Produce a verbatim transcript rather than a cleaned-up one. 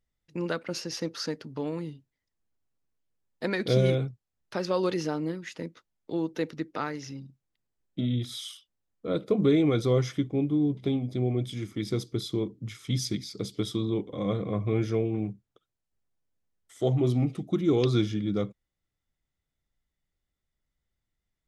Não dá pra ser cem por cento bom e é meio que É, faz valorizar, né, os tempos, o tempo de paz e isso. É, também, mas eu acho que quando tem, tem momentos difíceis, as pessoas, difíceis, as pessoas a- arranjam formas muito curiosas de lidar